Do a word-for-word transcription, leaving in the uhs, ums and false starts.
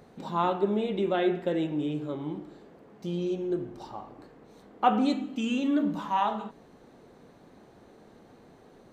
भाग में डिवाइड करेंगे हम तीन भाग। अब ये तीन भाग